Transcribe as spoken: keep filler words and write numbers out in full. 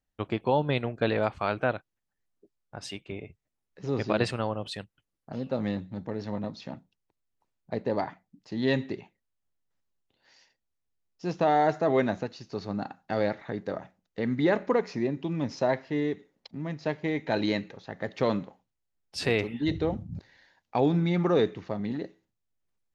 lo que come nunca le va a faltar, así que Eso me sí, parece una buena opción. a mí también me parece buena opción. Ahí te va. Siguiente. Esta está, está buena, está chistosona. A ver, ahí te va. Enviar por accidente un mensaje, un mensaje caliente, o sea, cachondo, Sí, cachondito, a un miembro de tu familia.